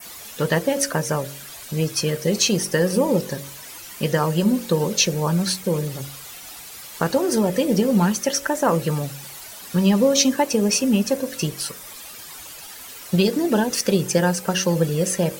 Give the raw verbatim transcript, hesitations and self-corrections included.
Тот опять сказал: «Ведь это чистое золото», и дал ему то, чего оно стоило. Потом золотых дел мастер сказал ему: «Мне бы очень хотелось иметь эту птицу». Бедный брат в третий раз пошел в лес и